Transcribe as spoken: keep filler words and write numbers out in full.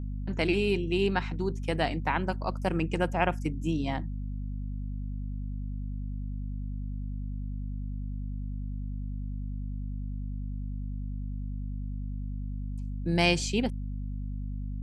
انت ليه ليه محدود كده؟ انت عندك اكتر من كده تعرف تديه يعني. ماشي بس